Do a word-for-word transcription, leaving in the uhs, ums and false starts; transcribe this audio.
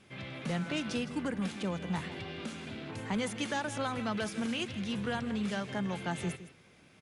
dan P J Gubernur Jawa Tengah. Hanya sekitar selang lima belas menit, Gibran meninggalkan lokasi